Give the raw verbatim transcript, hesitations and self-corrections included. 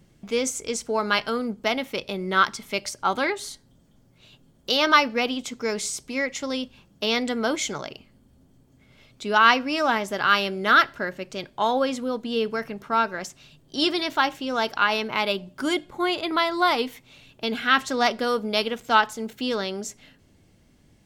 this is for my own benefit and not to fix others? Am I ready to grow spiritually and emotionally? Do I realize that I am not perfect and always will be a work in progress, even if I feel like I am at a good point in my life and have to let go of negative thoughts and feelings